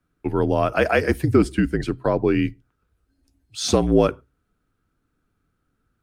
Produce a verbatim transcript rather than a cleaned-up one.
over a lot. I, I think those two things are probably somewhat